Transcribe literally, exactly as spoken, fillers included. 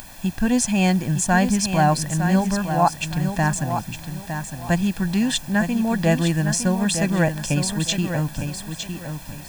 He put his hand inside his, his blouse, and Milburn watched him fascinated. But he produced nothing more deadly than a silver cigarette case, which he opened.